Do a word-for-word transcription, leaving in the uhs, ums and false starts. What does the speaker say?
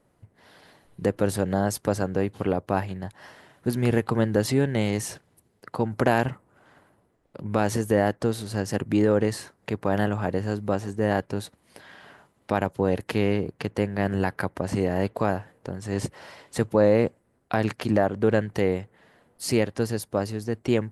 de personas pasando ahí por la página. Pues mi recomendación es comprar bases de datos, o sea, servidores que puedan alojar esas bases de datos para poder que, que tengan la capacidad adecuada. Entonces, se puede alquilar durante ciertos espacios de tiempo